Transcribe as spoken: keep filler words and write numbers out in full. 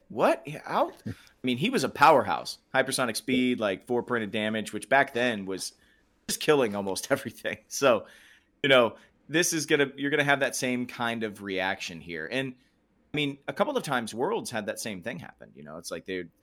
What? How? I mean, he was a powerhouse. Hypersonic speed, like four point of damage, which back then was just killing almost everything. So, you know, this is going to, you're going to have that same kind of reaction here. And I mean, a couple of times Worlds had that same thing happen. You know, it's like they